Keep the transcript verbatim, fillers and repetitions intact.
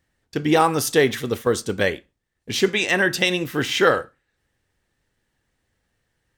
to be on the stage for the first debate. It should be entertaining for sure.